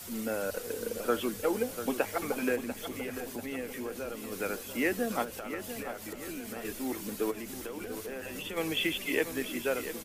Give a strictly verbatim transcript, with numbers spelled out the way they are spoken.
رجل دولة متحمل المسؤولية الحكومية في وزارة من وزارات السيادة مع السيادة مع كل ما يدور من دواليب الدولة. هشام المشيشي أبدأ في إدارة